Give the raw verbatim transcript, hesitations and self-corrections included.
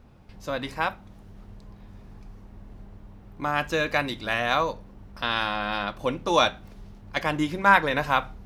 สวัสดีครับมาเจอกันอีกแล้วผลตรวจอาการดีขึ้นมากเลยนะครับ